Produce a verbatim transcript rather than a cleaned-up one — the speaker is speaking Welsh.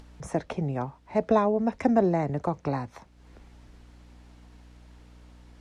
amser cinio heblaw am y cymylau yn y gogledd.